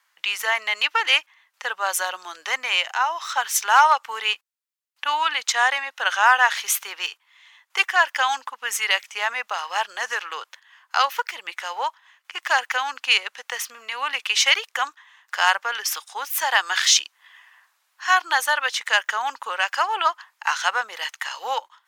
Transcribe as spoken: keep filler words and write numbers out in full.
ډیزاین نه نیولې تر بازار موندنې او خرڅلاوه پورې ټولې چارې مې پر غاړه اخیستې وې. د کارکوونکو په ځیرکتیا مې باور نه درلود او فکر مې کاوه که کارکوونکي په تصمیم نیولو کې شریک کم کار به له سقوط سره مخ شي. هر نظر به چې کارکوونکو راکولو هغه به مې رد کاوه